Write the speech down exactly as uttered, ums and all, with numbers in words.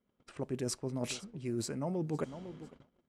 floppy disk will not use a normal book. A normal book.